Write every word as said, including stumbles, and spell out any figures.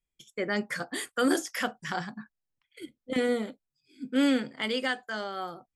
できてなんか楽しかった。うん。うん、ありがとう。